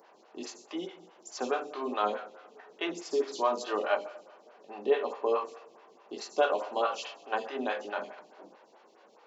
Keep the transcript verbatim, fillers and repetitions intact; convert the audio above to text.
is T seven two nine eight six one zero F, and date of birth is third of March nineteen ninety-nine.